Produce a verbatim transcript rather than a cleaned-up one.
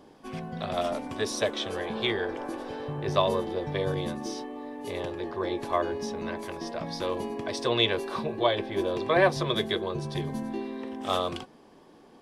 Uh, this section right here is all of the variants and the gray cards and that kind of stuff. So I still need a, quite a few of those, but I have some of the good ones too. Um,